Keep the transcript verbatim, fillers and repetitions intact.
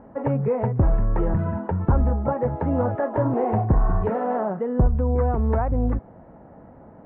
I'm the baddest thing out of Jamaica. Yeah, they love the way I'm riding.